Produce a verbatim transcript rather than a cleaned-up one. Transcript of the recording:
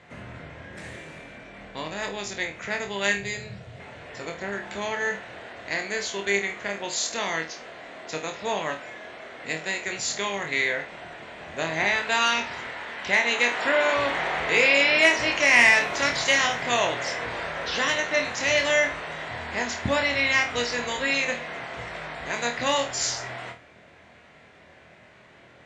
Well, that was an incredible ending to the third quarter, and this will be an incredible start to the fourth, if they can score here. The handoff, can he get through? Yes, he can. Touchdown, Colts. Jonathan Taylor has put Indianapolis in the lead, and the Colts